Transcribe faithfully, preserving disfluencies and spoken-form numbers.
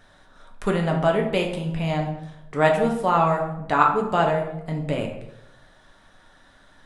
Put in a buttered baking pan, dredge with flour, dot with butter, and bake.